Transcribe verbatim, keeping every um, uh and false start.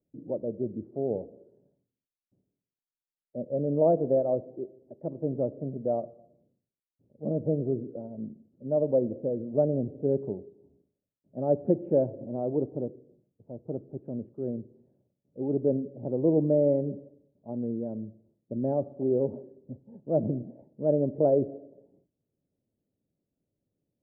what they did before. And, and in light of that, I was, a couple of things I was thinking about. One of the things was, um, another way you could say is running in circles. And I picture, and I would have put a, if I put a picture on the screen, it would have been, had a little man on the um, the mouse wheel running running in place.